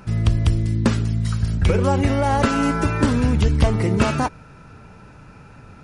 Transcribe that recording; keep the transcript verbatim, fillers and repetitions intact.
Berlari-lari untuk wujudkan kenyataan.